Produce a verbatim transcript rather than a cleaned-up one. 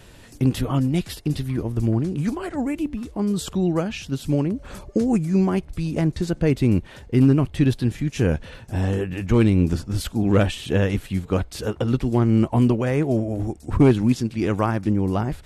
into our next interview of the morning. You might already be on the school rush this morning, or you might be anticipating in the not too distant future uh, joining the, the school rush uh, if you've got a, a little one on the way or who has recently arrived in your life.